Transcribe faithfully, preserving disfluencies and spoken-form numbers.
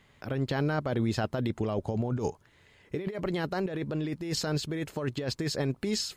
rencana pariwisata di Pulau Komodo. Ini dia pernyataan dari peneliti Sun Spirit for Justice and Peace,